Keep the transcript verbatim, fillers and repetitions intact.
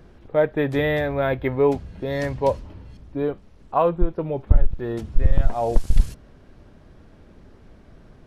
practice, then when I get real, then but then I'll do some more practice, then I'll